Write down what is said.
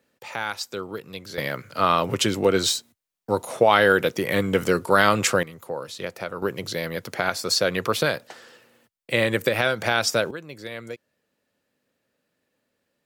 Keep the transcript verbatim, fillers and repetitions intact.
pass their written exam, uh, which is what is required at the end of their ground training course. You have to have a written exam. You have to pass the seventy percent. And if they haven't passed that written exam, they